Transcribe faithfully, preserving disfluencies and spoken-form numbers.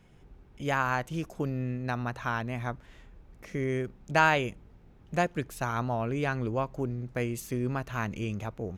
ยาที่คุณนำมาทานเนี่ยครับคือได้ได้ปรึกษาหมอหรือยังหรือว่าคุณไปซื้อมาทานเองครับผม